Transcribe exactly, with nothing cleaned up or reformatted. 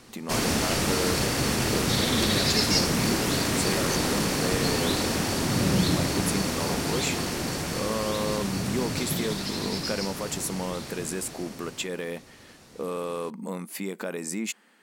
continuare să-i ajutăm pe mai puțin norocoși. E o chestie care mă face să mă trezesc cu plăcere în fiecare zi.